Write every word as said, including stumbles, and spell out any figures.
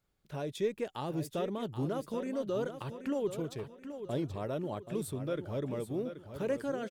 થાય છે કે આ વિસ્તારમાં ગુનાખોરીનો દર આટલો ઓછો છે. અહીં ભાડાનું આટલું સુંદર ઘર મળવું ખરેખર આશ્ચર્યજનક છે.